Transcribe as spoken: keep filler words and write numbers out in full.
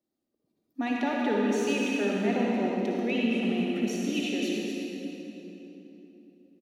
My daughter received her medical degree from a prestigious